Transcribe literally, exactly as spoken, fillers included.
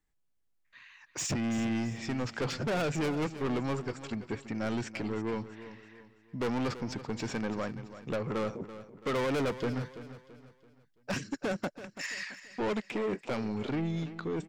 Sí, sí nos causa ciertos problemas gastrointestinales que luego vemos las consecuencias en el baño, la verdad. Pero vale la pena. Porque está muy rico,